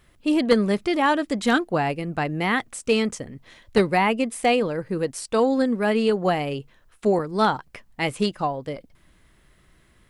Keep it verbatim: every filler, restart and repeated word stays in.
He had been lifted out of the junk wagon by Matt Stanton, the ragged sailor who had stolen Ruddy away, for luck, as he called it.